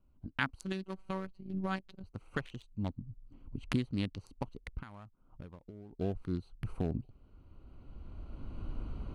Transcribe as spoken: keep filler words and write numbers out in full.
An absolute authority in writing is the freshest modern, which gives me a despotic power over all authors before me.